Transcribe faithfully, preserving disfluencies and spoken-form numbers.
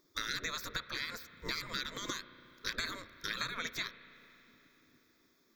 ആ ദിവസത്തെ പ്ലാൻസ് ഞാൻ മറന്നു അദ്ദേഹം അലറി വിളിക്കാം.